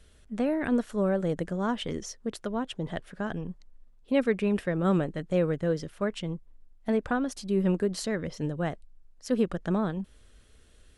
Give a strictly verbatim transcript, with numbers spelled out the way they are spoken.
There on the floor lay the galoshes, which the watchman had forgotten. He never dreamed for a moment that they were those of Fortune, and they promised to do him good service in the wet, so he put them on.